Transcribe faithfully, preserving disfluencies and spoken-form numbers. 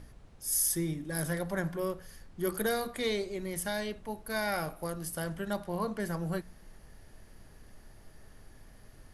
Sí, la saga, por ejemplo, yo creo que en esa época, cuando estaba en pleno apogeo, empezamos